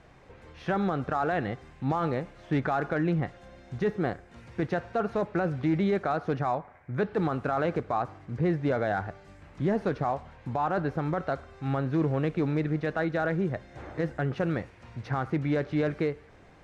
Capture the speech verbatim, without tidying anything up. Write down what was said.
श्रम मंत्रालय ने मांगे स्वीकार कर ली हैं, जिसमें पचहत्तर सौ प्लस डीडीए का सुझाव वित्त मंत्रालय के पास भेज दिया गया है। यह सुझाव बारह दिसंबर तक मंजूर होने की उम्मीद भी जताई जा रही है। इस अनशन में झांसी बीएचईएल के